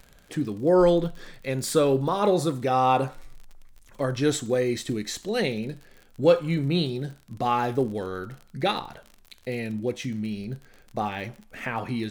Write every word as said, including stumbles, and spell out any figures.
to the world. And so models of God are just ways to explain what you mean by the word God and what you mean by how he is